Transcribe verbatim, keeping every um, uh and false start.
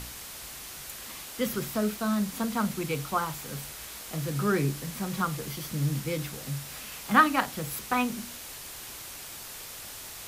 This was so fun. Sometimes we did classes as a group, and sometimes it was just an individual. And I got to spank